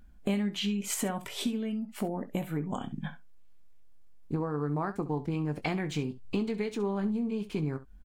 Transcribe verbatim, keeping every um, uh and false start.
energy self-healing for everyone. You are a remarkable being of energy, individual and unique in your